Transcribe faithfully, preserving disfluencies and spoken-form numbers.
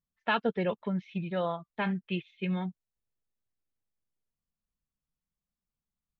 stato, te lo consiglio tantissimo.